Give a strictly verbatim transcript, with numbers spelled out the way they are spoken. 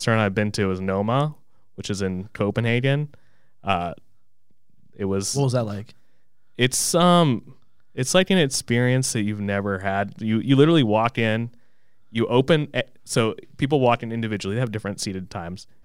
restaurant I've been to is Noma, which is in Copenhagen. Uh, it was. What was that like? It's um, it's like an experience that you've never had. You you literally walk in, you open. So people walk in individually. They have different seated times.